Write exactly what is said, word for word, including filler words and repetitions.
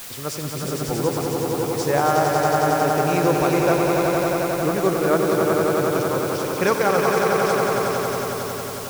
Es una sensación de Europa, que se ha detenido, paleta, lo único que le va a creo que la verdad es que